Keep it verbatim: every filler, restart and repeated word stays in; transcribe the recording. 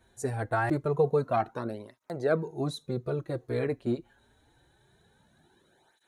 से हटाएं। पीपल को कोई काटता नहीं है। जब उस पीपल के पेड़ की